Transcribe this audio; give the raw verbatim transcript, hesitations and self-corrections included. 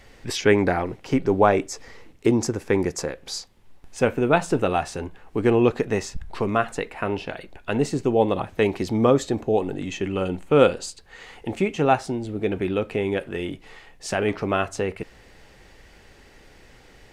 the string down, keep the weight into the fingertips. So for the rest of the lesson, we're going to look at this chromatic hand shape, and this is the one that I think is most important that you should learn first. In future lessons, we're going to be looking at the semi-chromatic,